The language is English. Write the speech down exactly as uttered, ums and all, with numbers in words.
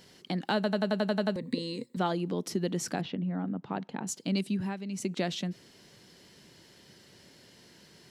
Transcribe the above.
and other would be valuable to the discussion here on the podcast. And if you have any suggestions,